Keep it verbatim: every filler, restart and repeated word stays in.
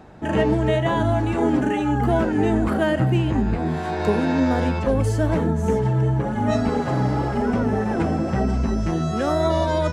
Remunerado ni un rincón ni un jardín con mariposas.